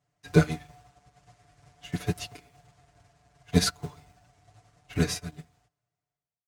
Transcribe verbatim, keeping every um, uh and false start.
C'est arrivé. Je suis fatigué. Je laisse courir. Je laisse aller.